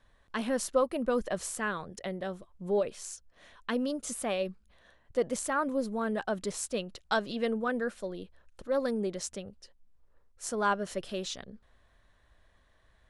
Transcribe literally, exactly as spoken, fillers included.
I have spoken both of sound and of voice. I mean to say that the sound was one of distinct, of even wonderfully, thrillingly distinct syllabification.